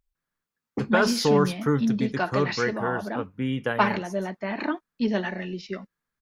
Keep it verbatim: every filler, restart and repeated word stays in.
The best source proved to be the Codebreakers of B. Dianetics. Parla della terra e della religió.